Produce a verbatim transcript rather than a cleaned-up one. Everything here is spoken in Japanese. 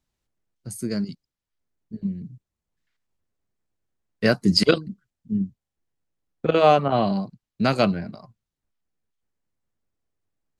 さすがに。うん。え、だってじよ、うん。それはな、長野やな。